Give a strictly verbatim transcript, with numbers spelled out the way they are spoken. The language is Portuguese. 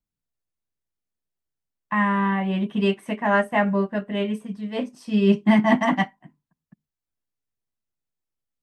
Ah, e ele queria que você calasse a boca para ele se divertir.